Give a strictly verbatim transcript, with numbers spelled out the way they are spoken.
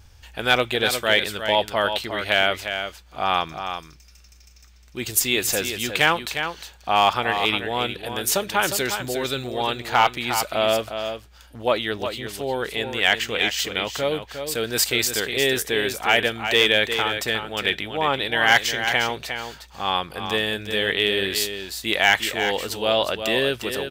And that'll get that'll us right, get us in, the right in the ballpark. Here we have, we, have um, um, we can see it says see it view says count, view count uh, one hundred eighty-one, uh, one hundred eighty-one, and then sometimes, and then sometimes there's more than more one than copies, copies of, of what you're looking, what you're for, looking for in the actual, in the actual H T M L code. code. So in this case, so in this there, case is, there is there's item, item data, data content, one eighty-one, interaction, interaction count, count um, and um, then, then there is the actual, the actual as well, a div with a